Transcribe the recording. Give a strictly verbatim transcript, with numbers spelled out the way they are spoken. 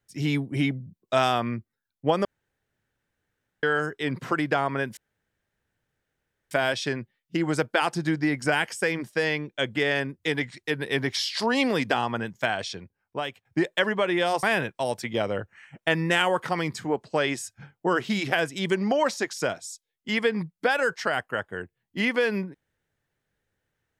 he he um, won the year in pretty dominant fashion. He was about to do the exact same thing again in in an extremely dominant fashion, like the, everybody else planet altogether. And now we're coming to a place where he has even more success, even better track record, even